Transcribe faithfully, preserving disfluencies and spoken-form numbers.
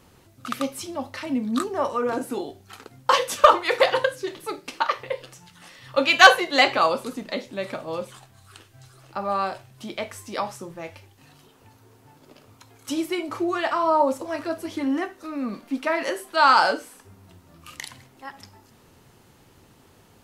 Die verziehen auch keine Miene oder so. Alter, mir wäre das viel zu kalt. Okay, das sieht lecker aus. Das sieht echt lecker aus. Aber die Eggs, die auch so weg. Die sehen cool aus. Oh mein Gott, solche Lippen. Wie geil ist das? Ja.